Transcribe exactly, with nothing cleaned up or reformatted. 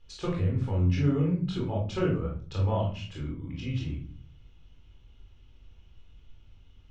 It took him from June to October to march to Ujiji.